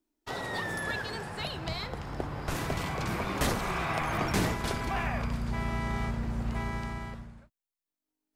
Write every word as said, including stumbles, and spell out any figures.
That's freaking insane, man!